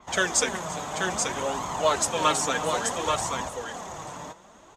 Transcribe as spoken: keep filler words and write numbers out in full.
Turn signal. Turn signal. Watch the left side. Watch the left side for you.